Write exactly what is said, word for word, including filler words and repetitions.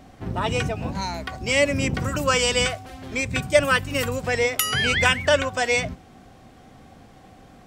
రాజేశము నేను మీ పురుడు పోయలే, మీ పిచ్చను వచ్చి నేను ఊపలే, మీ గంటలు ఊపలే.